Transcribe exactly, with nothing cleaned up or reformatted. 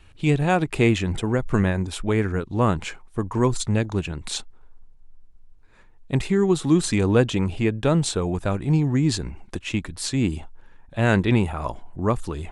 He had had occasion to reprimand this waiter at lunch for gross negligence. And here was Lucy alleging he had done so without any reason that she could see, and anyhow, roughly.